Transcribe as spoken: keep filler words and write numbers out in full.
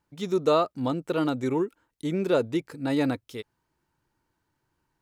ಮುಗಿದುದ ಮಂತ್ರಣದಿರುಳ್ Indra ದಿಕ್ ನಯನಕ್ಕೆ